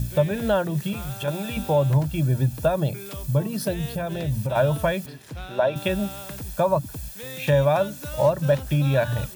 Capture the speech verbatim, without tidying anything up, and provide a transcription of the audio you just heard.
तमिलनाडु की जंगली पौधों की विविधता में बड़ी संख्या में ब्रायोफाइट, लाइकेन, कवक, शैवाल और बैक्टीरिया हैं।